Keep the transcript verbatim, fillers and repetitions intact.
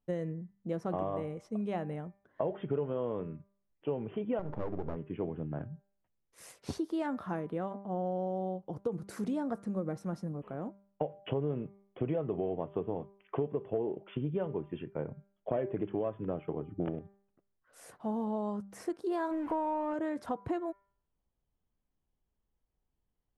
녀석인데 아, 신기하네요. 아, 혹시 그러면 좀 희귀한 과일도 많이 드셔보셨나요? 희귀한 과일이요? 어, 어떤 뭐 두리안 같은 걸 말씀하시는 걸까요? 어, 저는 두리안도 먹어봤어서 그것보다 더 혹시 희귀한 거 있으실까요? 과일 되게 좋아하신다 하셔가지고. 어, 특이한 거를 접해본